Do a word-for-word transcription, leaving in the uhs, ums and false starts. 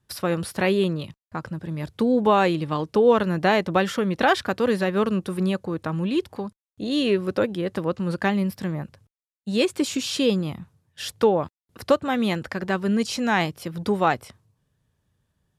в своем строении, как, например, туба или валторна, да, это большой метраж, который завернут в некую там улитку, и в итоге это вот музыкальный инструмент. Есть ощущение, что в тот момент, когда вы начинаете вдувать